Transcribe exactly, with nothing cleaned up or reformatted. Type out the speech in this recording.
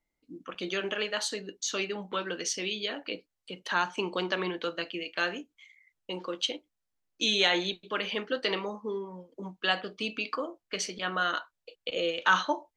porque yo en realidad soy, soy de un pueblo de Sevilla que, que está a cincuenta minutos de aquí de Cádiz en coche, y allí, por ejemplo, tenemos un, un plato típico que se llama eh, ajo,